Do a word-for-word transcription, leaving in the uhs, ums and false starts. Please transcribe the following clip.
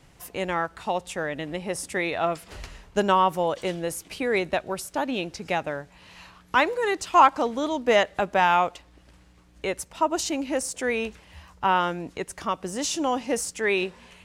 in our culture and in the history of the novel in this period that we're studying together. I'm going to talk a little bit about its publishing history, um, its compositional history,